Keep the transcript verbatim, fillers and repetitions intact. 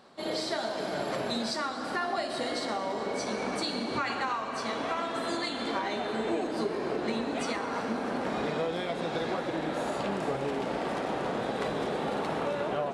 设以上三位选手，请尽快到前方司令台服务组领奖。 No.